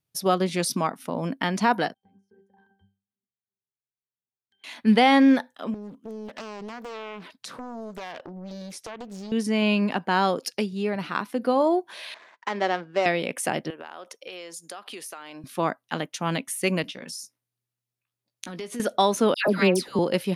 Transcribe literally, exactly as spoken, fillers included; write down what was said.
as well as your smartphone and tablet. Then um, another tool that we started using about a year and a half ago, and that I'm very excited about, is DocuSign for electronic signatures. Now, this is also a Oh, great great. tool if you